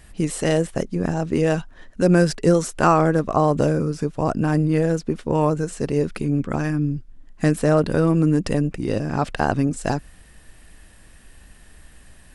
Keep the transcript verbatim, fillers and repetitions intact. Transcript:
He says that you have here the most ill-starred of all those who fought nine years before the city of King Priam, and sailed home in the tenth year after having sacked